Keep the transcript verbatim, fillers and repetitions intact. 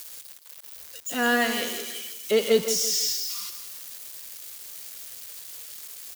Uh, it, it's